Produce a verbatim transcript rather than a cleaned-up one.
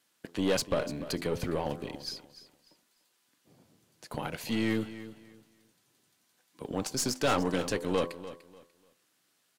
Click the yes button to go through all of these. It's quite a few. But once this is done, we're going to take a look